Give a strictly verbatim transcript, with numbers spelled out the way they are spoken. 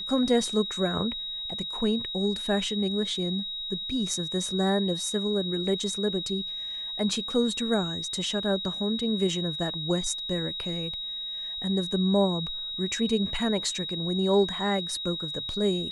The Comtesse looked round at the quaint old-fashioned English inn, the peace of this land of civil and religious liberty, and she closed her eyes to shut out the haunting vision of that west barricade, and of the mob retreating panic-stricken when the old hag spoke of the plague.